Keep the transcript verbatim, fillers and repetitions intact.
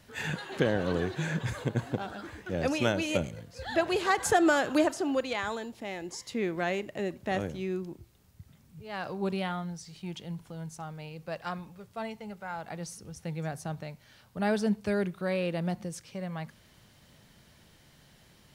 Apparently. uh, yeah, it's we, not we, nice. But we had some, uh, we have some Woody Allen fans too, right? Uh, Beth, oh, yeah. you... Yeah, Woody Allen is a huge influence on me. But um, the funny thing about, I just was thinking about something. When I was in third grade, I met this kid in my